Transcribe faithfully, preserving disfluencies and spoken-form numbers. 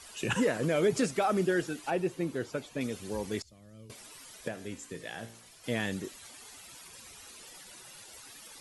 Yeah, yeah no, it just got, I mean, there's, a, I just think there's such thing as worldly sorrow that leads to death. And